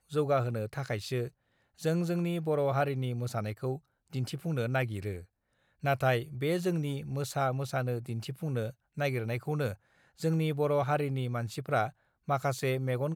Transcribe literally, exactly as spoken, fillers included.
जौगाहोनो थाखायसो जों जोंनि बर' हारिनि मोसानायखौ दिन्थिफुंनो नागिरो, नाथाय बे जोंनि मोसा मोसानो दिन्थिफुंनो नागिरनायखौनो जोंनि बर' हारिनि मानसिफ्रा माखासे मेगन